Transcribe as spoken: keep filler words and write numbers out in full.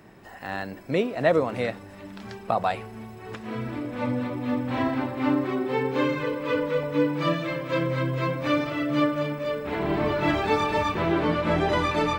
and me and everyone here, bye-bye.